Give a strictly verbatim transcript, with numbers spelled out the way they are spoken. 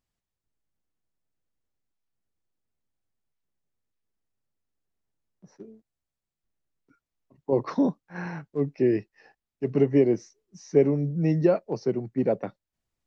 Sí, un poco. Ok. ¿Qué prefieres? ¿Ser un ninja o ser un pirata?